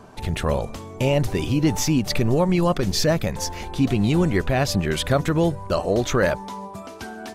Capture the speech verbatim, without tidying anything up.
control. And the heated seats can warm you up in seconds, keeping you and your passengers comfortable the whole trip.